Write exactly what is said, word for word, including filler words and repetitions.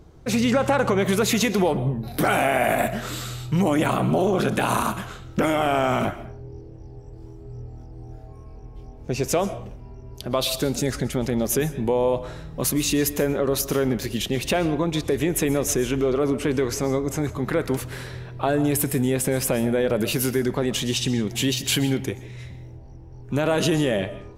Świecić latarką, jak już zaświecidło. Be! Moja morda! Be! Wiecie co? Chyba aż się ten odcinek skończyłem tej nocy, bo osobiście jestem rozstrojony psychicznie. Chciałem ukończyć tutaj więcej nocy, żeby od razu przejść do samych konkretów, ale niestety nie jestem w stanie, nie daję rady. Siedzę tutaj dokładnie trzydzieści minut, trzydzieści trzy minuty. Na razie nie.